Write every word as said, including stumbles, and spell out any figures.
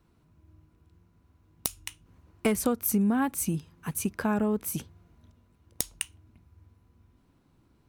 Èso tìmáàtì àti kárọ́ọ̀tì.